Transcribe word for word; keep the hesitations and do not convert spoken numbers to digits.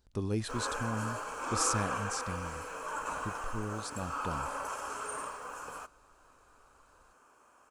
The lace was torn, the satin stained, her pearls knocked off.